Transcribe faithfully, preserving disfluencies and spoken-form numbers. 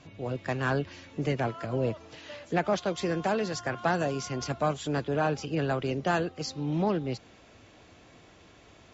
o el canal de Dalcahué. La costa occidental és escarpada i sense ports naturals, i en l'oriental és molt més